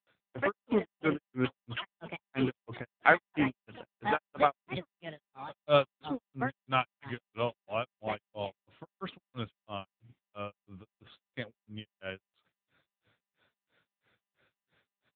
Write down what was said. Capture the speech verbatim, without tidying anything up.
The first one is okay. Kind of okay. I really is that about good at all? Uh, this one's not good at all. I don't like all. The first one is fine. Uh, the, the second one, yeah, it's